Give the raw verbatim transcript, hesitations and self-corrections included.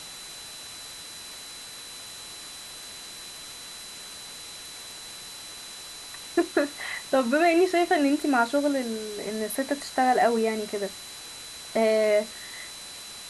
طب بما اني شايفة ان انتي مع شغل ال... ان الست تشتغل قوي يعني كده، آه